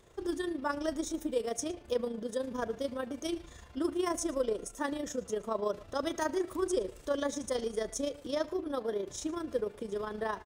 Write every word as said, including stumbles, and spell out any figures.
দুজন বাংলাদেশে ফিরে গেছে এবং দুজন ভারতের মাটিতেই লুকিয়ে আছে বলে স্থানীয় সূত্রে খবর। তবে তাদের খোঁজে তল্লাশি চালিয়ে যাচ্ছে ইয়াকুবনগরের সীমান্তরক্ষী জওয়ানরা।